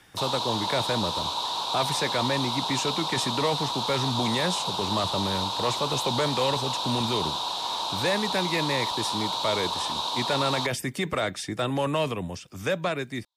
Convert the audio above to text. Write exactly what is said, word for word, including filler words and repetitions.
Αυτά τα κομβικά θέματα. Άφησε καμένη γη πίσω του και συντρόφους που παίζουν μπουνιές, όπως μάθαμε πρόσφατα, στον πέμπτο όροφο της Κουμουνδούρου. Δεν ήταν γενναία η χτεσινή του παραίτηση. Ήταν αναγκαστική πράξη, ήταν μονόδρομος. Δεν παραιτήθηκε.